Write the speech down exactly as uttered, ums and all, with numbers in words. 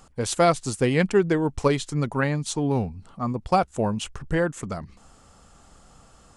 As fast as they entered, they were placed in the grand saloon, on the platforms prepared for them.